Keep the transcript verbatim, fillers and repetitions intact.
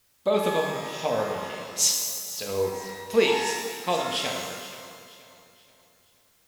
Both of them horrible names. So, please, call them Shadow.